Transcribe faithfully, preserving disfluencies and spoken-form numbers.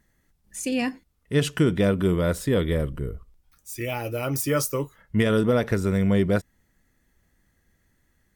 Szia! És Kő Gergővel. Szia, Gergő! Szia, Ádám! Sziasztok! Mielőtt belekezdenénk mai beszélgetésbe,